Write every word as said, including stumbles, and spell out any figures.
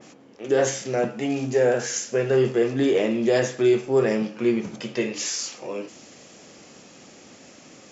just nothing, just spend time with family and just play phone and play with kittens.